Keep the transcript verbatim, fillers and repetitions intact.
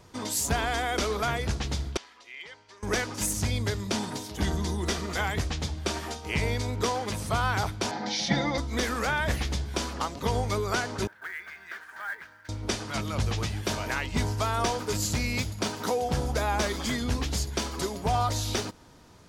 Satellite, ready to see me move through the night. Aim gonna fire, shoot me right. I'm gonna like the way you fight. I love the way you fight. Now you found the secret code I use to wash